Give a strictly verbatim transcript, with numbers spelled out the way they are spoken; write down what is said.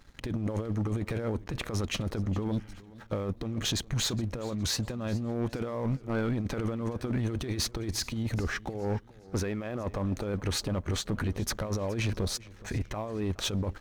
ty nové budovy, které od teďka začnete budovat, tomu přizpůsobíte, ale musíte najednou teda intervenovat i do těch historických, do škol, zejména tam to je prostě naprosto kritická záležitost. V Itálii třeba